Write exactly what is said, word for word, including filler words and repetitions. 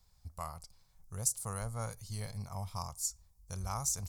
Bart: Rest forever here in our hearts, the last and